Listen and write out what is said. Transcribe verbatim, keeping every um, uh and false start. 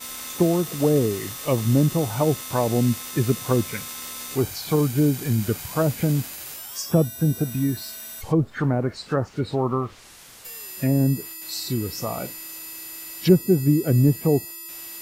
fourth wave of mental health problems is approaching, with surges in depression, substance abuse, post-traumatic stress disorder, and suicide. Just as the initial